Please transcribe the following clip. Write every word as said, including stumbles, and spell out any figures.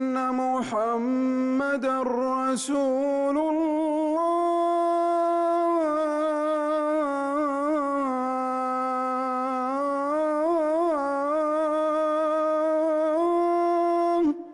محمدًا رسول